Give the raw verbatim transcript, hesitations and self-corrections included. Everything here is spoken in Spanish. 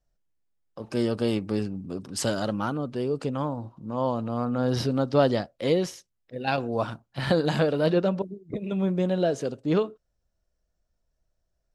Ok, ok, pues, o sea, hermano, te digo que no, no, no, no es una toalla, es el agua. La verdad, yo tampoco entiendo muy bien el acertijo.